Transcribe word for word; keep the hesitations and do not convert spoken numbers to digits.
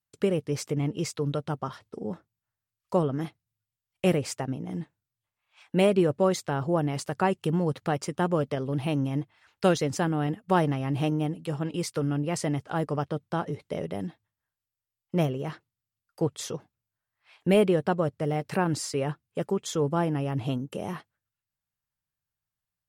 Spiritistinen istunto tapahtuu. kolme. Eristäminen. Medio poistaa huoneesta kaikki muut paitsi tavoitellun hengen, toisin sanoen vainajan hengen, johon istunnon jäsenet aikovat ottaa yhteyden. neljä. Kutsu. Medio tavoittelee transsia ja kutsuu vainajan henkeä.